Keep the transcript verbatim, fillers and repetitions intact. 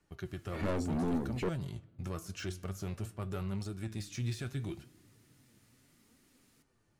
По капиталу обоих компаний двадцать шесть процентов по данным за две тысячи десятый год.